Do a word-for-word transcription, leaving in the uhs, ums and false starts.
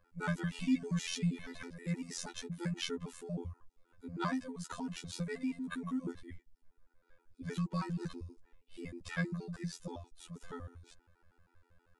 Neither he nor she had had any such adventure before, and neither was conscious of any incongruity. Little by little, he entangled his thoughts with hers.